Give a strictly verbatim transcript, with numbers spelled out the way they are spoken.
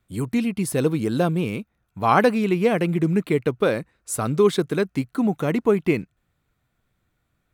Utility செலவு எல்லாமே வாடகையிலேயே அடங்கிடும்னு கேட்டப்ப சந்தோஷத்துல திக்குமுக்காடி போயிட்டேன்.